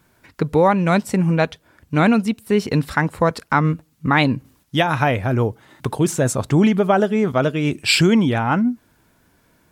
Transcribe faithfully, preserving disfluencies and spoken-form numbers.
geboren neunzehnhundertneunundsiebzig in Frankfurt am Main. Ja, hi, hallo. Begrüßt sei es auch du, liebe Valerie. Valerie Schönjahn.